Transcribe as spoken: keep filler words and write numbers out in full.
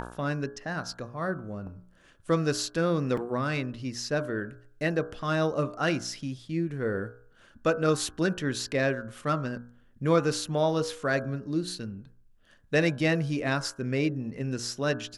find the task a hard one. From the stone the rind he severed, and a pile of ice he hewed her, but no splinters scattered from it, nor the smallest fragment loosened. Then again he asked the maiden in the sledge